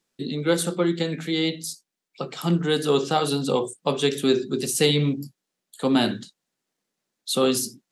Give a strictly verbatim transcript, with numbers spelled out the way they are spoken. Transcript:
In Grasshopper, you can create like hundreds or thousands of objects with, with the same command. So it's